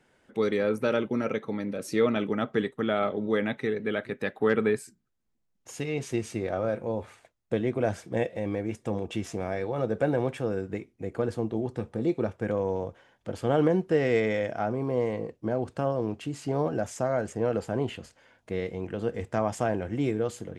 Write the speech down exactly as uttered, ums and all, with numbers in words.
¿Podrías dar alguna recomendación, alguna película buena que, de la que te acuerdes? Sí, sí, sí. A ver, uf, películas me, eh, me he visto muchísimas. Eh, bueno, depende mucho de, de- de cuáles son tus gustos de películas, pero personalmente a mí me, me ha gustado muchísimo la saga del Señor de los Anillos, que incluso está basada en los libros. Los